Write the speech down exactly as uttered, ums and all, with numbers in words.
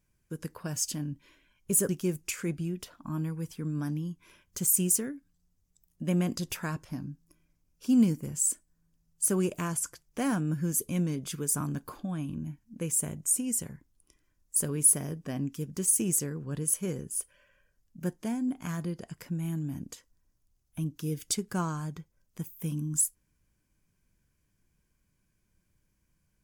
with the question, is it to give tribute, honor with your money to Caesar? They meant to trap him. He knew this. So he asked them whose image was on the coin. They said, Caesar. So he said, then give to Caesar what is his. But then added a commandment, and give to God the things